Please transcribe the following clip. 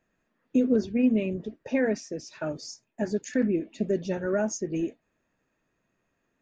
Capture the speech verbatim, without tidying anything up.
It was renamed Parecis House as a tribute to the generosity